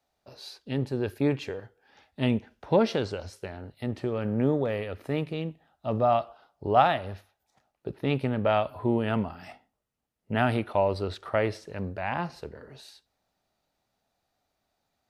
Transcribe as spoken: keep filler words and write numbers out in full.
us into the future and pushes us then into a new way of thinking about life, but thinking about who am I? Now he calls us Christ's ambassadors.